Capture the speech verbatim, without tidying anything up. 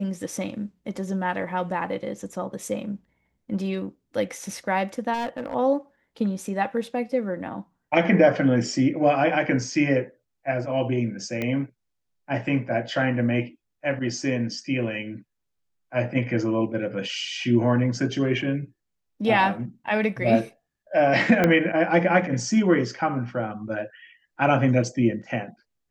everything's the same. It doesn't matter how bad it is, it's all the same. And do you like subscribe to that at all? Can you see that perspective or no? I can definitely see, well, I, I can see it as all being the same. I think that trying to make every sin stealing, I think, is a little bit of a shoehorning situation. Yeah, um, I would agree. But, uh, I mean, I, I can see where he's coming from, but I don't think that's the intent.